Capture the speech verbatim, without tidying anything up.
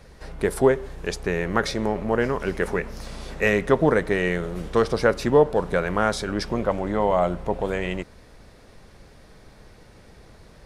que fue este Máximo Moreno el que fue. Eh, ¿Qué ocurre? Que todo esto se archivó porque además Luis Cuenca murió al poco de